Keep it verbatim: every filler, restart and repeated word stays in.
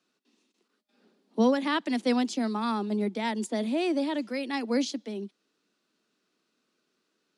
What would happen if they went to your mom and your dad and said, hey, they had a great night worshiping?